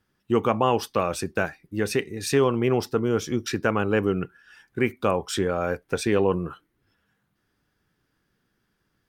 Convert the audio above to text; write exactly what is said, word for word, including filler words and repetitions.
joka maustaa sitä. Ja se, se on minusta myös yksi tämän levyn rikkauksia, että siellä on